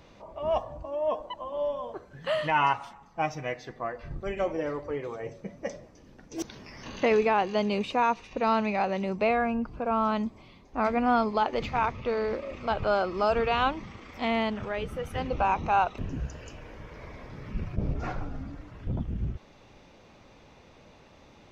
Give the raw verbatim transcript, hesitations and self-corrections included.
Oh, oh, oh. Nah, that's an extra part. Put it over there, we'll put it away. Okay, we got the new shaft put on, we got the new bearing put on. Now we're gonna let the tractor, let the loader down and raise this end back up.